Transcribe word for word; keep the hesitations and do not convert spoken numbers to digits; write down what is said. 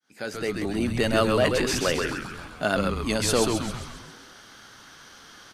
because they believed in a legislator. Um, you know, so